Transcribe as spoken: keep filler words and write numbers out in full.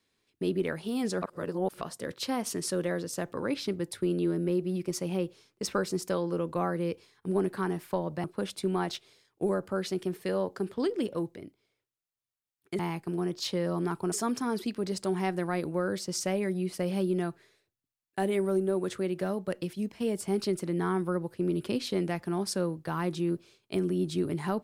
maybe their hands are a little across their chest. And so there's a separation between you. And maybe you can say, hey, this person's still a little guarded. I'm going to kind of fall back, push too much. Or a person can feel completely open. Back, I'm going to chill. I'm not going to. Sometimes people just don't have the right words to say, or you say, hey, you know, I didn't really know which way to go. But if you pay attention to the nonverbal communication, that can also guide you and lead you and help